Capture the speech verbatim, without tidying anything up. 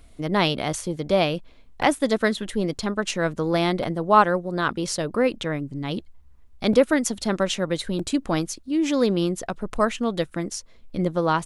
the night as through the day, as the difference between the temperature of the land and the water will not be so great during the night, and difference of temperature between two points usually means a proportional difference in the velocity